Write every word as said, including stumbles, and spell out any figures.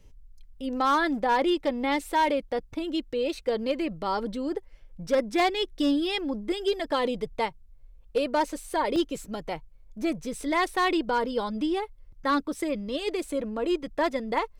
इमानदारी कन्नै साढ़े तत्थें गी पेश करने दे बावजूद जज्जै ने केइयें मुद्दें गी नकारी दित्ता ऐ। एह् बस साढ़ी किस्मत ऐ जे जिसलै साढ़ी बारी औंदी ऐ तां कुसै नेहे दे सिर मढ़ी दित्ता जंदा ऐ